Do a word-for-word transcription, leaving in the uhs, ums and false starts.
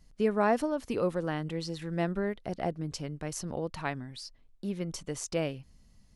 The arrival of the overlanders is remembered at Edmonton by some old-timers, even to this day.